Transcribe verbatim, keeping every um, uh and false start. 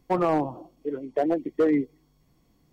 uno de los intendentes que hoy